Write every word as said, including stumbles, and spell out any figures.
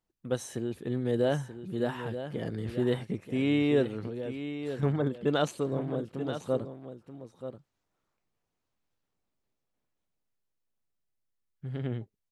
بس الفيلم ده بيضحك يعني، في ضحك كتير بجد. هما الاتنين اصلا هما الاتنين مسخرة.